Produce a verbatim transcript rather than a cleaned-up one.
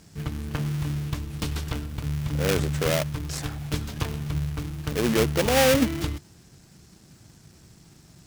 There's a trout. Here we go. Come on.